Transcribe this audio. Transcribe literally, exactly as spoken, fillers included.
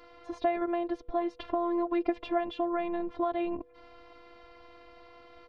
The state remained displaced following a week of torrential rain and flooding.